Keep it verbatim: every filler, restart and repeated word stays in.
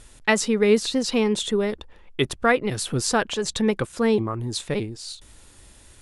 As he raised his hands to it, its brightness was such as to make a flame on his face.